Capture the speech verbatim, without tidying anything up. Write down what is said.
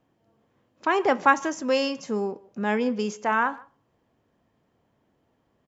find the fastest way to Marine Vista